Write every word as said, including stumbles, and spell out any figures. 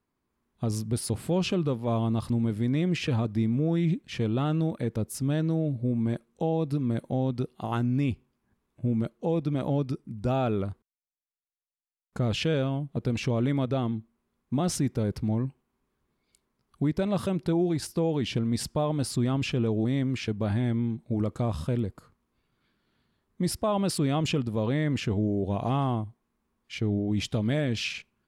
אז בסופו של דבר אנחנו מבינים שהדימוי שלנו את עצמנו הוא מאוד מאוד עני, הוא מאוד מאוד דל. כאשר אתם שואלים אדם, מה עשית אתמול? הוא ייתן לכם תיאור היסטורי של מספר מסוים של אירועים שבהם הוא לקח חלק. מספר מסוים של דברים שהוא ראה, שהוא השתמש,